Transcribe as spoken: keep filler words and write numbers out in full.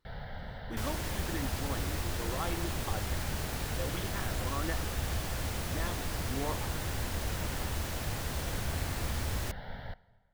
We hope you've been enjoying the variety of podcasts that we have on our network. Now, more